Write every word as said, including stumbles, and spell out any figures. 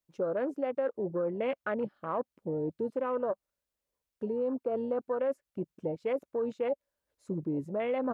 Insurance letter उगडलें आनी हांव पळयतच रावलों. क्लेम केल्ले परस कितलेशेच पयशे सुबेज मेळ्ळे म्हाका.